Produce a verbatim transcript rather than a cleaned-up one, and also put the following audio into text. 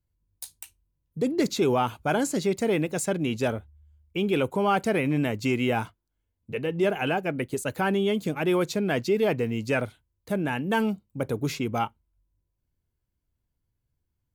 Duk da cewa Faransa ce ta raini ƙasar Nijar, Ingila kuma ta raini Najeriya, daɗaɗɗiyar alaƙar da ke tsakanin yankin arewacin Najeriya da Nijar tana nan ba ta gushe ba.